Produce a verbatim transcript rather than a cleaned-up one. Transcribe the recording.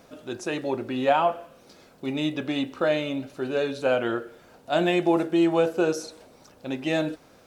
that's able to be out. We need to be praying for those that are unable to be with us. And again,